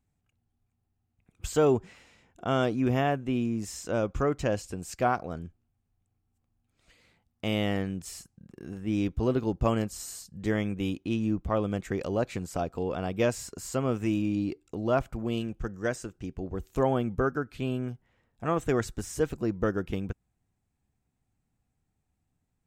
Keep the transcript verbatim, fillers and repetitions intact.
So uh, you had these uh, protests in Scotland, and the political opponents during the E U parliamentary election cycle, and I guess some of the left-wing progressive people were throwing Burger King, I don't know if they were specifically Burger King, but